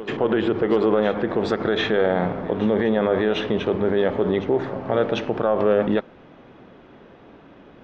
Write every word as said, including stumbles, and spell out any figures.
Podejść do tego zadania tylko w zakresie odnowienia nawierzchni czy odnowienia chodników, ale też poprawy